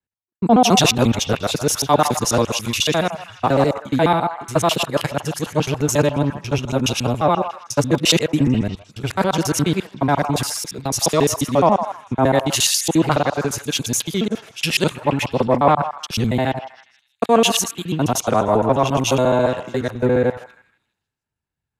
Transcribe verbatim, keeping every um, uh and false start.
Może się nie uczyć, że to jest stała w zasadzie oczywiście, ale ja zawsze się jak praktycznie, że zerwam, że będę przeszedł, zazwyczaj się innym. Że każdy z nich ma jakąś tam swoją styl, ma jakiś swój charakterystyczny styl, czy się wam się podoba, czy nie. To już jest inna sprawa. Uważam, że jakby